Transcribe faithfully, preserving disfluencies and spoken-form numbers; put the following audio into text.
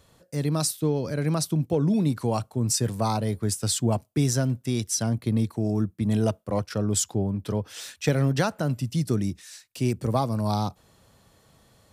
è rimasto, era rimasto un po' l'unico a conservare questa sua pesantezza anche nei colpi, nell'approccio allo scontro. C'erano già tanti titoli che provavano a